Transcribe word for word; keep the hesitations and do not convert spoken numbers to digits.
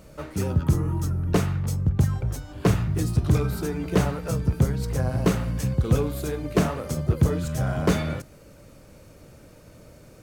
It's the close encounter of the first kind. Close encounter of the first kind.